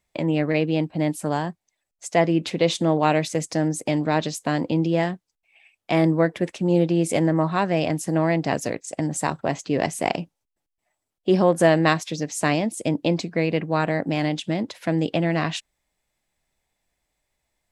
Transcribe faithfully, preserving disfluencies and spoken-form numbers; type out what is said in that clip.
in the Arabian Peninsula, studied traditional water systems in Rajasthan, India, and worked with communities in the Mojave and Sonoran deserts in the Southwest U S A. He holds a Master's of Science in Integrated Water Management from the International